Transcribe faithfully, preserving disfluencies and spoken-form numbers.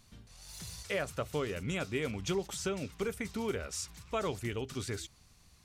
Esta foi a minha demo de locução Prefeituras. Para ouvir outros